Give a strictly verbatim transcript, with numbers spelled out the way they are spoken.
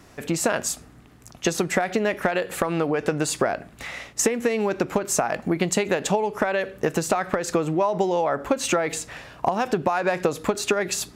fifty cents. Just subtracting that credit from the width of the spread. Same thing with the put side. We can take that total credit. If the stock price goes well below our put strikes, I'll have to buy back those put strikes